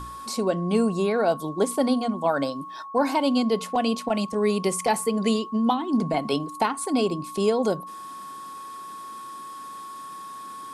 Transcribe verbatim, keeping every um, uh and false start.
To a new year of listening and learning. We're heading into twenty twenty-three discussing the mind-bending, fascinating field of